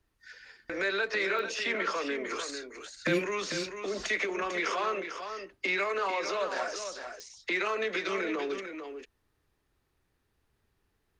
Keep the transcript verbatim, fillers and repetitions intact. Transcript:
ملت ایران چی میخوان امروز؟ امروز اون چی که اونا میخوان ایران آزاد هست، ایرانی بدون نام